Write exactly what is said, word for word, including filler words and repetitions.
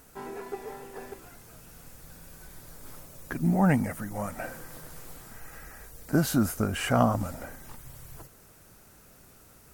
Good morning, everyone. This is the shaman.